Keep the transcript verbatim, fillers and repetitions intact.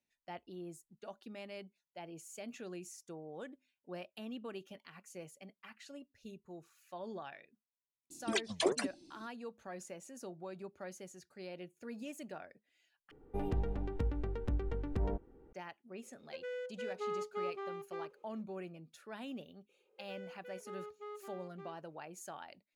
that is documented, that is centrally stored, where anybody can access and actually people follow. So, you know, are your processes or were your processes created three years ago? That recently, did you actually just create them for like onboarding and training, and have they sort of fallen by the wayside?